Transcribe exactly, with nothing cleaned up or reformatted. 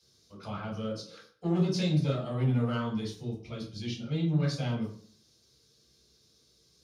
Kai Havertz, all of the teams that are in and around this fourth place position. I mean, even West Ham have